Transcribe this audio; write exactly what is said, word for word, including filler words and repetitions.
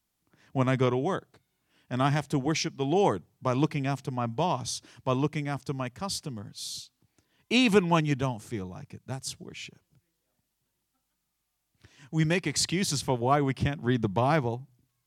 when I go to work. And I have to worship the Lord by looking after my boss, by looking after my customers. Even when you don't feel like it, that's worship. We make excuses for why we can't read the Bible.